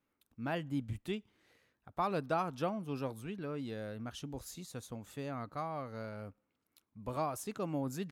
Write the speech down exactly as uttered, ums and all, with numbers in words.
mal débuté. À part le Dow Jones aujourd'hui, là, il y a, les marchés boursiers se sont fait encore euh, brasser, comme on dit.